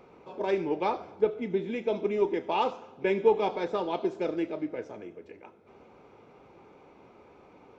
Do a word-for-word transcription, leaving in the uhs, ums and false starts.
Prime होगा, जबकि बिजली कंपनियों के पास बैंकों का पैसा वापस करने का भी पैसा नहीं बचेगा।